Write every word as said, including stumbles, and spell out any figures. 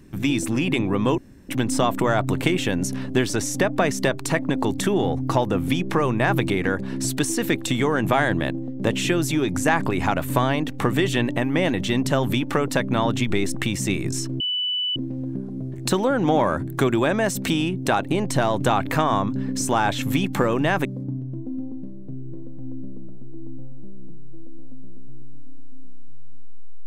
these leading remote management software applications, there's a step-by-step technical tool called the vPro Navigator specific to your environment that shows you exactly how to find, provision, and manage Intel vPro technology-based P Cs. To learn more, go to m s p dot intel dot com slash vPro Navigator.